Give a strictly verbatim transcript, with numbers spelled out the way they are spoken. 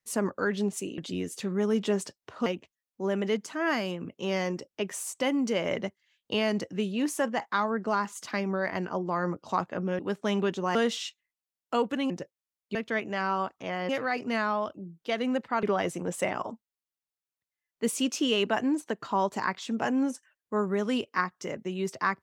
some urgency to really just put like limited time and extended, and the use of the hourglass timer and alarm clock emoji with language like push, opening right now and get right now, getting the product, utilizing the sale. The C T A buttons, the call to action buttons, were really active. They used act